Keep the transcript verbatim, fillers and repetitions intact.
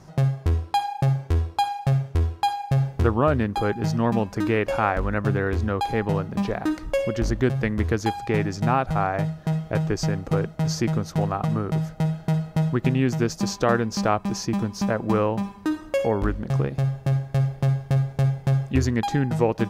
The run input is normal to gate high whenever there is no cable in the jack, which is a good thing because if the gate is not high at this input, the sequence will not move. We can use this to start and stop the sequence at will or rhythmically. Using a tuned voltage